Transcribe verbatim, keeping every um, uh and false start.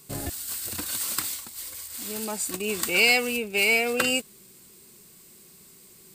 You must be very, very